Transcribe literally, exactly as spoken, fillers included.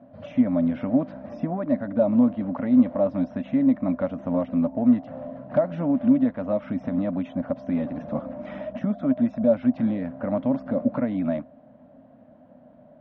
чем они живут. Сегодня, когда многие в Украине празднуют сочельник, нам кажется важным напомнить, как живут люди, оказавшиеся в необычных обстоятельствах. Чувствуют ли себя жители Краматорска Украиной?